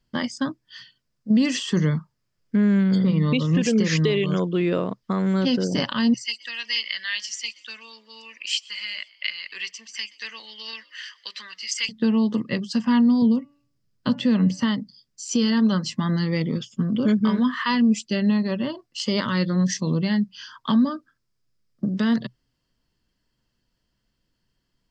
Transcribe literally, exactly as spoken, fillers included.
bir sürü şeyin Hmm, bir olur, sürü müşterin müşterin olur. oluyor. Hepsi Anladım. aynı sektöre değil, enerji sektörü olur, işte e, üretim sektörü olur, otomotiv sektörü olur. E bu sefer ne olur? Atıyorum sen C R M danışmanlığı veriyorsundur Hı hı. ama her müşterine göre şeye ayrılmış olur. Yani ama ben